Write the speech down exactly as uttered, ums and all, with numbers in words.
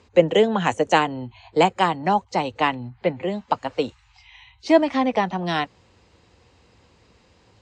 เป็นเรื่องมหัศจรรย์และการนอกใจกันเป็นเรื่องปกติเชื่อไหมคะในการทำงาน